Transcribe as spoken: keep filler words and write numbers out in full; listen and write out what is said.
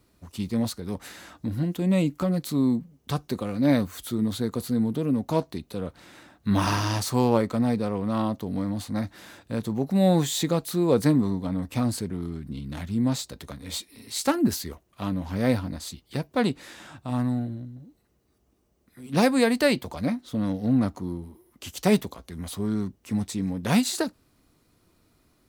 聞いてますけど、もう本当にねいっかげつ経ってからね普通の生活に戻るのかって言ったら、まあそうはいかないだろうなと思いますね。えーと、僕もしがつは全部あのキャンセルになりましたというかね し, したんですよ。あの早い話やっぱりあのライブやりたいとかね、その音楽聴きたいとかっていう、まあ、そういう気持ちも大事だ